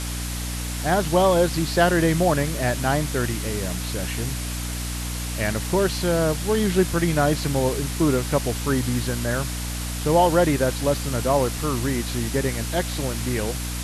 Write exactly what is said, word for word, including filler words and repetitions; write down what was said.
as well as the Saturday morning at nine thirty a m session. And of course, uh, we're usually pretty nice, and we'll include a couple freebies in there. So already that's less than a dollar per read, so you're getting an excellent deal.